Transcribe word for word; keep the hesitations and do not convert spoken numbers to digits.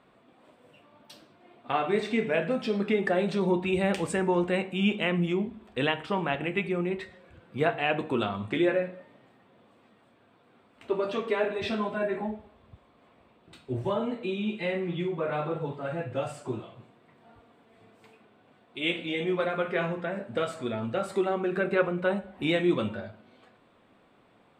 आवेश की वैद्युत चुंबकीय इकाई जो होती है उसे बोलते हैं E M you, electromagnetic unit, या एब कूलाम। क्लियर है? तो बच्चों क्या रिलेशन होता है, देखो वन ई एम यू बराबर होता है दस कूलाम। एक ई एम यू बराबर क्या होता है? दस कूलाम। दस कूलाम मिलकर क्या बनता है? ई एम यू बनता है।